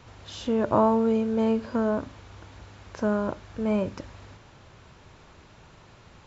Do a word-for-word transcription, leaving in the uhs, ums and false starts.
She always makes the bed.